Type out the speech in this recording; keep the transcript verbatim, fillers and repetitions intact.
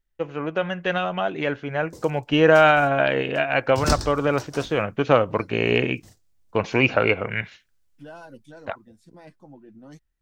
absolutamente nada mal y al final, como quiera, eh, acabó en la peor de las situaciones, tú sabes, porque con su hija, viejo. mm, Claro, claro, porque encima es como que no es